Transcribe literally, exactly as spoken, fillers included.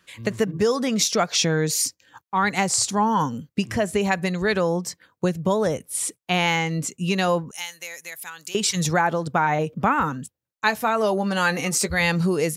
mm-hmm. that the building structures aren't as strong because they have been riddled with bullets and, you know, and their, their foundations rattled by bombs. I follow a woman on Instagram who is